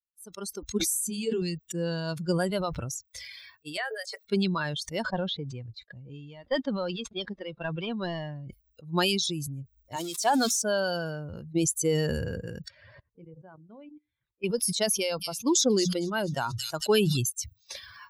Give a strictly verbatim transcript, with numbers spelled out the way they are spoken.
просто пульсирует э, в голове вопрос. И я, значит, понимаю, что я хорошая девочка. И от этого есть некоторые проблемы в моей жизни. Они тянутся вместе или за мной. И вот сейчас я ее послушала и понимаю, да, такое есть.